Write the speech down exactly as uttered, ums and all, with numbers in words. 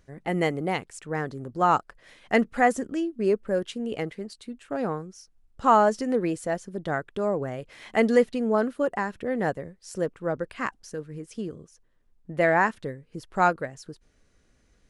and then the next, rounding the block, and presently reapproaching the entrance to Troyon's, paused in the recess of a dark doorway, and lifting one foot after another, slipped rubber caps over his heels. Thereafter his progress was